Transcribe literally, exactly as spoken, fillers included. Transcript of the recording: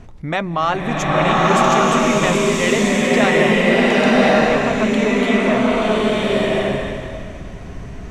ਮੈਂ ਮਾਲ ਵਿੱਚ ਬਣੀ ਉਸ ਚਿਮਚੀ ਦੀ ਮੈਸ ਦੇ ਨੇੜੇ ਨਹੀਂ ਜਾ ਰਿਹਾ।